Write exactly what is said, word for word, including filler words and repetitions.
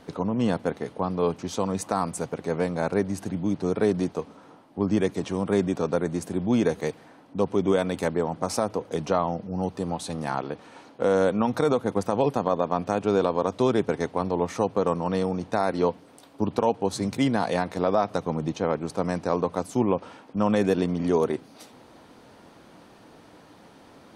Economia, perché quando ci sono istanze perché venga redistribuito il reddito, vuol dire che c'è un reddito da redistribuire che dopo i due anni che abbiamo passato è già un, un ottimo segnale. Eh, non credo che questa volta vada a vantaggio dei lavoratori, perché quando lo sciopero non è unitario purtroppo si inclina, e anche la data, come diceva giustamente Aldo Cazzullo, non è delle migliori.